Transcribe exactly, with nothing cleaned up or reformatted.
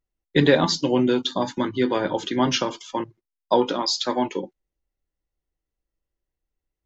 In der ersten Runde traf man hierbei auf die Mannschaft von Aut'As Taranto.